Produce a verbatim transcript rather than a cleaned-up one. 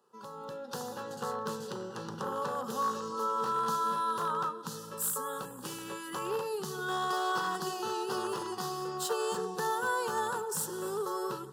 Sendiri lagi cinta yang suci.